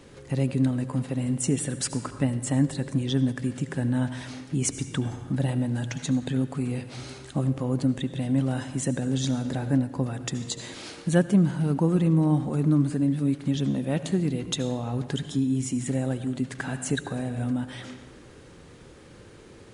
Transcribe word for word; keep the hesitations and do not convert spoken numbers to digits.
regionalne konferencije Srpskog Pen centra Književna kritika na ispitu vremena. Čućemo prilog koji je ovim povodom pripremila i zabeležila Dragana Kovačević. Zatim govorimo o jednom zanimljivoj književnoj večeri. Reč je o autorki iz Izraela Judit Kacir, koja je veoma